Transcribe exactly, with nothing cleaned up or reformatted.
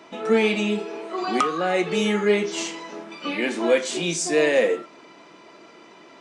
Pretty, will I be rich? Here's what she said.